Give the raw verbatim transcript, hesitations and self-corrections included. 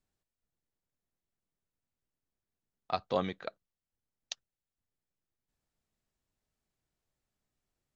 Atômica.